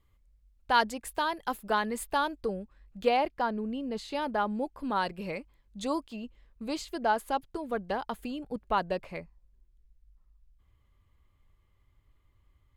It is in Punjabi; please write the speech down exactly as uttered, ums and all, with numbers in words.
ਤਾਜਿਕਸਤਾਨ ਅਫ਼ਗ਼ਾਨਿਸਤਾਨ ਤੋਂ ਗ਼ੈਰ ਕਾਨੂੰਨੀ ਨਸ਼ਿਆਂ ਦਾ ਮੁੱਖ ਮਾਰਗ ਹੈ, ਜੋ ਕਿ ਵਿਸ਼ਵ ਦਾ ਸਭ ਤੋਂ ਵੱਡਾ ਅਫੀਮ ਉਤਪਾਦਕ ਹੈ।